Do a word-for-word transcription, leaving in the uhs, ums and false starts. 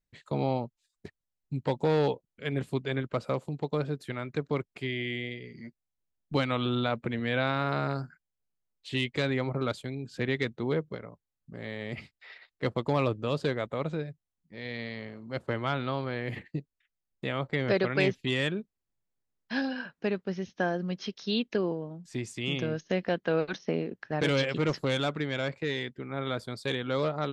Es como un poco, en el fut- en el pasado fue un poco decepcionante porque, bueno, la primera chica, digamos, relación seria que tuve, pero eh, que fue como a los doce o catorce, eh, me fue mal, ¿no? Me, digamos que me Pero fueron pues, infiel. pero pues estabas muy chiquito, Sí, sí. doce catorce claro, Pero, eh, pero chiquito. fue la primera vez que tuve una relación seria. Luego, a,